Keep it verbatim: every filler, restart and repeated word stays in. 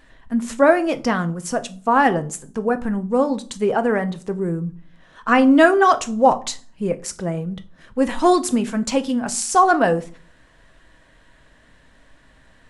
and throwing it down with such violence that the weapon rolled to the other end of the room. "I know not what," he exclaimed, "withholds me from taking a solemn oath